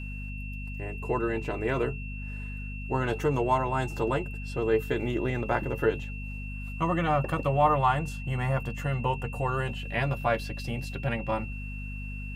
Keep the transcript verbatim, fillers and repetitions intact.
and quarter inch on the other. We're going to trim the water lines to length so they fit neatly in the back of the fridge. Now we're going to cut the water lines. You may have to trim both the quarter inch and the five sixteenths depending upon